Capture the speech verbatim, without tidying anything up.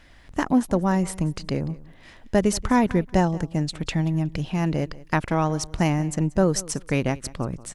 That was the wise thing to do, but his pride rebelled against returning empty-handed after all his plans and boasts of great exploits.